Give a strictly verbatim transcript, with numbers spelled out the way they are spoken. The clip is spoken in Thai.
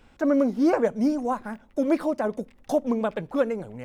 ทำไมมึงเหี้ยแบบนี้วะฮะกูไม่เข้าใจกูคบมึงมาเป็นเพื่อนได้ไงเนี่ย